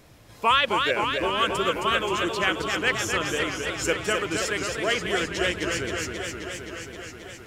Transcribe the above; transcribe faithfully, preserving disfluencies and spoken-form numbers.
Five of them go on to the finals, which happens next Sunday, September the sixth, right here at Jenkinson.